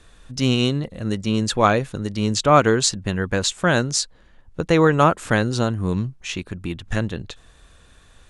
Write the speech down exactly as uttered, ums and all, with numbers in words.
Dean and the dean's wife and the dean's daughters had been her best friends, but they were not friends on whom she could be dependent.